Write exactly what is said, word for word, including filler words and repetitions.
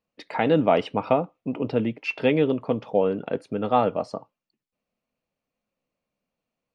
Keinen Weichmacher und unterliegt strengeren Kontrollen als Mineralwasser.